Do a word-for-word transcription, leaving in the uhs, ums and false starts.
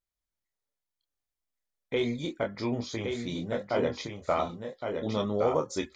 Egli aggiunse infine alla città una nuova zecchina.